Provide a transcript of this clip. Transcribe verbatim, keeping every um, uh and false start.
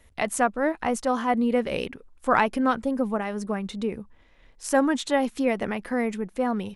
At supper, I still had need of aid, for I could not think of what I was going to do. So much did I fear that my courage would fail me,